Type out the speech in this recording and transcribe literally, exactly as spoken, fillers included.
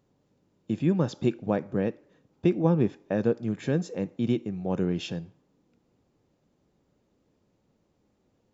if you must pick white bread pick one with added nutrients and eat it in moderation